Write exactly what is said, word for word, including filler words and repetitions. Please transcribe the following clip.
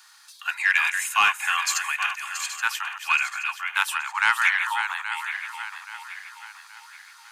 I'm here to add five pounds to my deadlift. That's right. Whatever. That's right. Whatever you're ready.